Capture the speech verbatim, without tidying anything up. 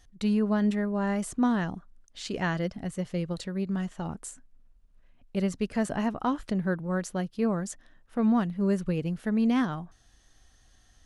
Do you wonder why I smile?" she added, as if able to read my thoughts. "It is because I have often heard words like yours from one who is waiting for me now."